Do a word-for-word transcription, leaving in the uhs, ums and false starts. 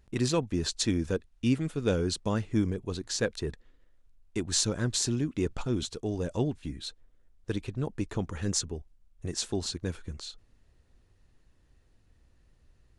It is obvious, too, that even for those by whom it was accepted, it was so absolutely opposed to all their old views that it could not be comprehensible in its full significance.